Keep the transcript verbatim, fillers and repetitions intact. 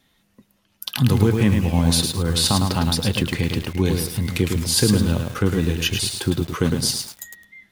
The whipping boys were sometimes educated with and given similar privileges to the prince.